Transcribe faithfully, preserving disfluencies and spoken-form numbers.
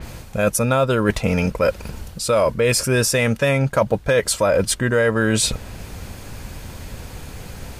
That's another retaining clip. So basically the same thing, couple picks, flathead screwdrivers,